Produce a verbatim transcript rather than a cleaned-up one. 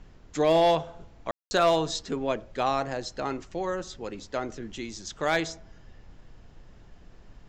draw ourselves to what God has done for us, what he's done through Jesus Christ.